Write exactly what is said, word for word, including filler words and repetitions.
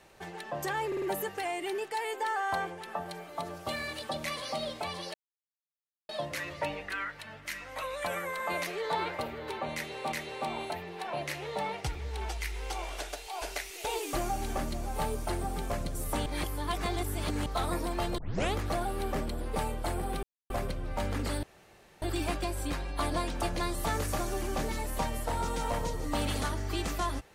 time से पैर नहीं करदा